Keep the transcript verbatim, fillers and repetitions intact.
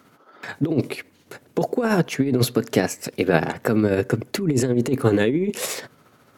Donc, pourquoi tu es dans ce podcast? Eh ben, comme, euh, comme tous les invités qu'on a eus,